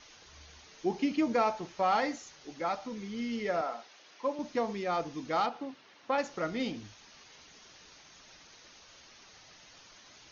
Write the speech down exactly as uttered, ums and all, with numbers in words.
O que, que o gato faz? O gato mia. Como que é o miado do gato? Faz para mim.